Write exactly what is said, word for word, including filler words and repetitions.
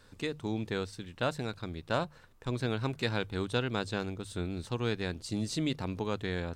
게 도움되었으리라 생각합니다. 평생을 함께할 배우자를 맞이하는 것은 서로에 대한 진심이 담보가 되어야